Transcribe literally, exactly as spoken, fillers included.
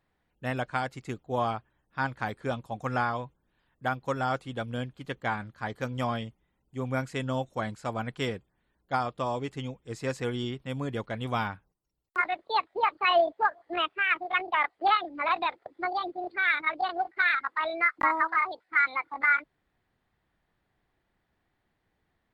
ในราคาที่ถูกกว่าห้านขายเครื่องของคนลาวดังคนลาวที่ดำเนินกิจการขายเครื่องย่อยอยู่เมืองเซโนแขวงสวรรณเขตกล่าวต่อวิทยุเอเชียเสรีในมื้อเดียวกันนี้ว่าถ้าเทียบเทียบใส่พวกแม่ค้าคือกันกับแย่งแล้วแบบมันแย่งสินค้าเฮาแย่งลูกค้าเข้าไปเนาะเขาก็เฮ็ดผ่านรัฐบาล